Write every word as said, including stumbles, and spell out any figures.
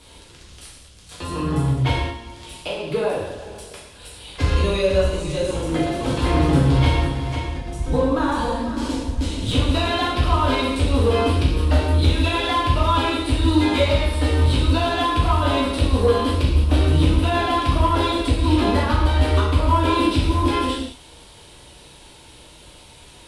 Hey girl, you know your love is just woman, you girl I'm calling to, you girl I'm calling to, yes, you girl I'm calling to, you girl I'm calling to now, I'm calling you.